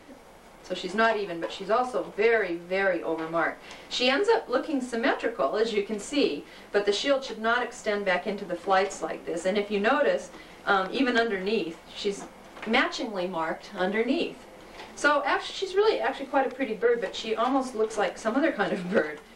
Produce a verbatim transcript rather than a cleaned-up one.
So she's not even, but she's also very, very overmarked. She ends up looking symmetrical, as you can see, but the shield should not extend back into the flights like this. And if you notice, um, even underneath, she's matchingly marked underneath. So actually, she's really actually quite a pretty bird, but she almost looks like some other kind of bird.